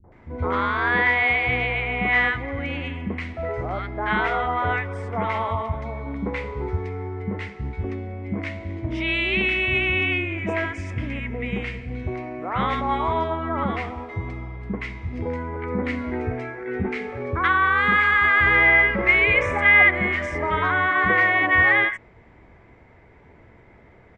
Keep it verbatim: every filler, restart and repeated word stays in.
I am weak, but thou art strong. Jesus, keep me from all wrong. I'll be satisfied.